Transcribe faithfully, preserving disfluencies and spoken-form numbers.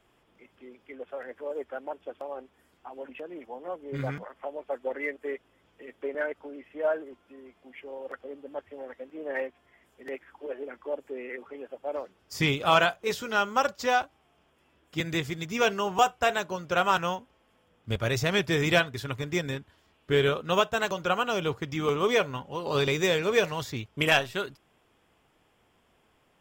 este, que los organizadores de esta marcha llaman abolicionismo, ¿no? Que uh-huh. la famosa corriente eh, penal judicial, este, cuyo referente máximo en Argentina es el ex juez de la Corte, Eugenio Zaffaroni. Sí, ahora, es una marcha que en definitiva no va tan a contramano, me parece a mí, ustedes dirán que son los que entienden, pero no va tan a contramano del objetivo del gobierno, o, o de la idea del gobierno, ¿o sí? Mirá, yo...